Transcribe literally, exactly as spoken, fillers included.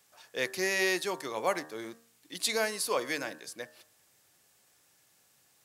経営状況が悪いという一概にそうは言えないんですね。